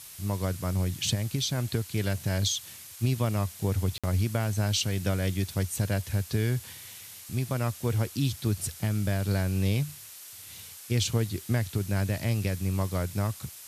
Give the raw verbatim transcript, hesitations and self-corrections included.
magadban, hogy senki sem tökéletes, mi van akkor, hogyha a hibázásaiddal együtt vagy szerethető, mi van akkor, ha így tudsz ember lenni, és hogy meg tudnád-e engedni magadnak